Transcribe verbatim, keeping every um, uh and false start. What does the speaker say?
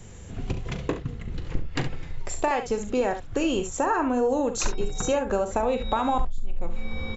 Кстати, Сбер, ты самый лучший из всех голосовых помощников.